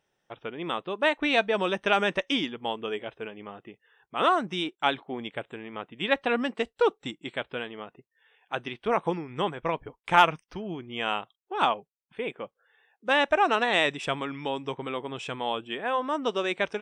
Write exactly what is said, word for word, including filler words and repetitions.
cartone animato. Beh, qui abbiamo letteralmente il mondo dei cartoni animati. Ma non di alcuni cartoni animati, di letteralmente tutti i cartoni animati. Addirittura con un nome proprio, Cartoonia. Wow, figo. Beh, però non è, diciamo, il mondo come lo conosciamo oggi. È un mondo dove i cartoni